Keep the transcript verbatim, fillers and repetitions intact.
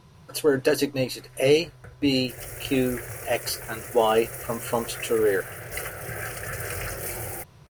Ports were designated A, B, Q, X and Y from front to rear.